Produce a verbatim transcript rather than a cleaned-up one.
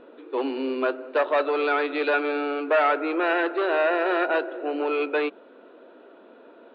ثم اتخذوا العجل من بعد ما جاءتهم البينة